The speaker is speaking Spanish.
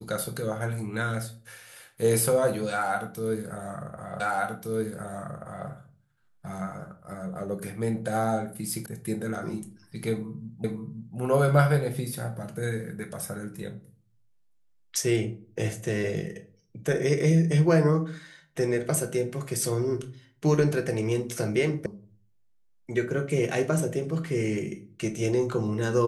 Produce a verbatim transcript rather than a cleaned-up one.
tu caso que vas al gimnasio. Eso ayuda harto a, a, harto a, a, a, a- a lo que es mental, físico, te extiende la vida. Así que mm, uno ve más beneficios aparte de, de pasar el tiempo. Sí, este, te- e- e- es, bueno tener pasatiempos que son puro entretenimiento también. Yo creo que hay pasatiempos que, que tienen como una